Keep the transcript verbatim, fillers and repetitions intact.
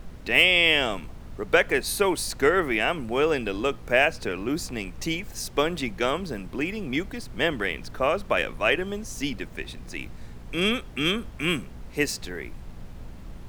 Damn! Rebecca is so scurvy I'm willing to look past her loosening teeth, spongy gums, and bleeding mucous membranes caused by a vitamin C deficiency. Mm-mm-mm. History.